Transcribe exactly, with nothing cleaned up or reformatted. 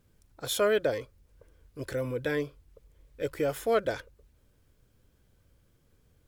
Asɔredan, nkramodan, akuafoɔ da.